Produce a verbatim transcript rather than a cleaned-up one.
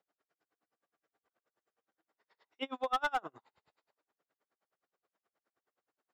Иван!